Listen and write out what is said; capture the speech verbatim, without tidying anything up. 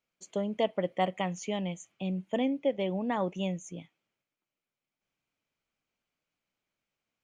gustó interpretar canciones en frente de una audiencia.